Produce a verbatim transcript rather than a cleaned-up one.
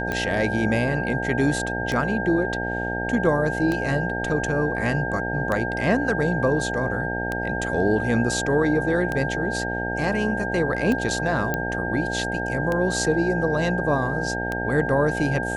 The Shaggy Man introduced Johnny Do-It to Dorothy and Toto and Button Bright and the Rainbow's Daughter, and told him the story of their adventures, adding that they were anxious now to reach the Emerald City in the Land of Oz, where Dorothy had